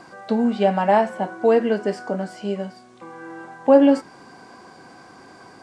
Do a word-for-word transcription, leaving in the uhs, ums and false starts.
Tú llamarás a pueblos desconocidos, pueblos